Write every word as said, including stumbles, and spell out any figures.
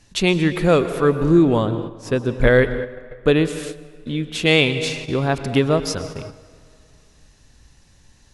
"Change your coat for a blue one," said the parrot. "But if you change, you'll have to give up something."